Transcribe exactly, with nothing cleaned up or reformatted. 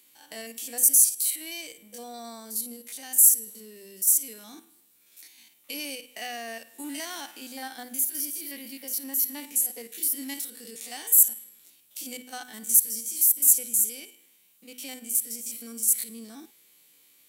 euh, qui va se situer dans une classe de C E un et euh, où là, il y a un dispositif de l'éducation nationale qui s'appelle plus de maîtres que de classes, qui n'est pas un dispositif spécialisé, mais qui est un dispositif non discriminant.